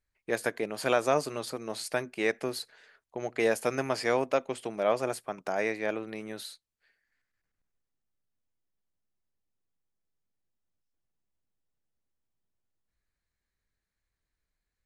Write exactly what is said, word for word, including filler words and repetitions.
Y hasta que no se las das, no se no se están quietos, como que ya están demasiado acostumbrados a las pantallas ya los niños.